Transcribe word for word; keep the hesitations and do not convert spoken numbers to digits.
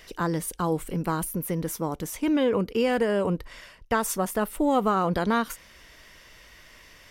alles auf im wahrsten Sinn des Wortes. Himmel und Erde und das, was davor war und danach.